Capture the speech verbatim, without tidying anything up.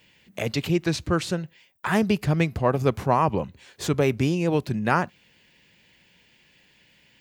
educate this person, I'm becoming part of the problem. So by being able to not